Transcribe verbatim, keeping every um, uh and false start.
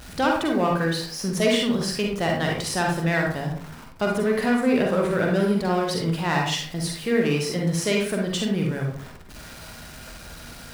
Doctor Walker's sensational escape that night to South America, of the recovery of over a million dollars in cash and securities in the safe from the chimney room,